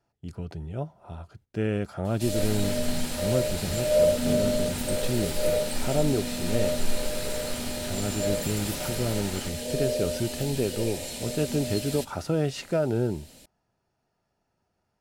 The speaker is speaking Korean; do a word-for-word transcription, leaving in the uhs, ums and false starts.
이거든요. 아, 그때 강아지들은 정말 고생했죠. 고충이 있고 사람 욕심에 강아지들 비행기 타고 하는 게 좀 스트레스였을 텐데도 어쨌든 제주도 가서의 시간은